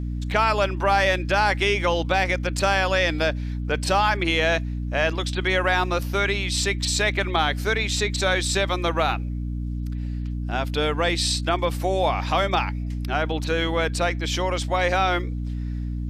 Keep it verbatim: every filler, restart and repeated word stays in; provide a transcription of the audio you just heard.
Kyle and Bray, Dark Eagle back at the tail end. Uh, the time here uh, looks to be around the thirty-six second mark. thirty-six oh seven the run. After race number four, Homer able to uh, take the shortest way home.